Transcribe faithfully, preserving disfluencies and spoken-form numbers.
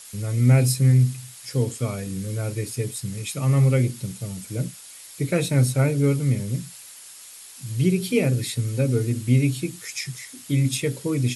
Yani Mersin'in çoğu sahilinde neredeyse hepsinde. İşte Anamur'a gittim falan filan. Birkaç tane sahil gördüm yani. Bir iki yer dışında böyle bir iki küçük ilçe koy dışında